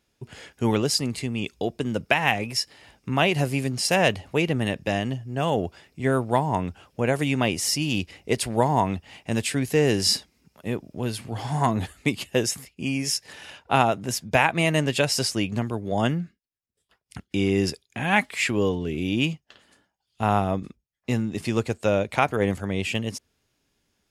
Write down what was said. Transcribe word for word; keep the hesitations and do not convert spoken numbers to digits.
who were listening to me open the bags might have even said, wait a minute, Ben, no, you're wrong. Whatever you might see, it's wrong. And the truth is, it was wrong because these, uh, this Batman and the Justice League, number one, is actually, um, in if you look at the copyright information, it's